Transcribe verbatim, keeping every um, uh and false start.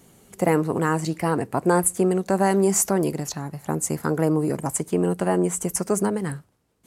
kterému u nás říkáme patnáctiminutové město, někde třeba ve Francii, v Anglii mluví o dvacetiminutové městě. Co to znamená?